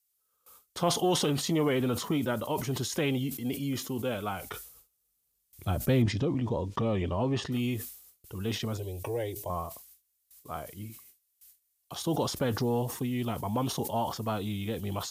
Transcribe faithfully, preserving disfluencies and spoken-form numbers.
Tusk also insinuated in a tweet that the option to stay in the, in the E U is still there. Like, like, babes, you don't really got a girl, you know. Obviously, the relationship hasn't been great, but like, you, I still got a spare drawer for you. Like, my mum still asks about you. You get me? My